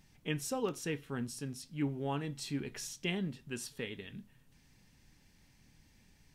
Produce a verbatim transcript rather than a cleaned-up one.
And so let's say, for instance, you wanted to extend this fade in.